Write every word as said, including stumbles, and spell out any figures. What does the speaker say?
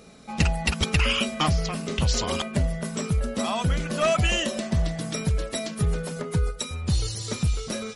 Asante sana.